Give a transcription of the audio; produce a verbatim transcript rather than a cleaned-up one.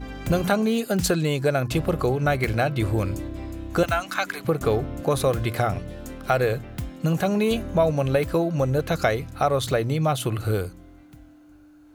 नोंथांनि ओनसोलनि गोनांथिफोरखौ नागिरना दिहुन, गोनां खाख्रिफोरखौ गसर दिखां, आरो नोंथांनि मावमोनलाइखौ मोन्नो थाखाय आर'जलाइनि मासुल हो।